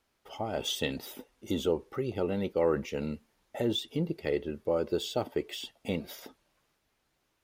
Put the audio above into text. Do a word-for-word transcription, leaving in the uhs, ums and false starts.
Hyacinth is of pre-Hellenic origin as indicated by the suffix "-enth".